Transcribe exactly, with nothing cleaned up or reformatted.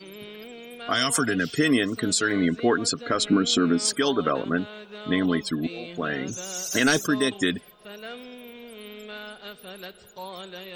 I offered an opinion concerning the importance of customer service skill development, namely through role-playing, and I predicted